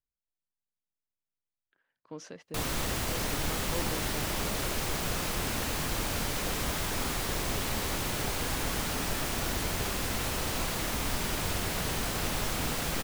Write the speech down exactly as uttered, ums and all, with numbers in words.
Com certeza.